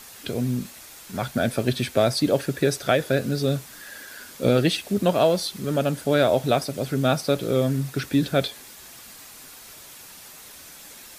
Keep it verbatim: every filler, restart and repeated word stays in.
Und macht mir einfach richtig Spaß. Sieht auch für P S drei Verhältnisse äh, richtig gut noch aus, wenn man dann vorher auch Last of Us Remastered ähm, gespielt hat.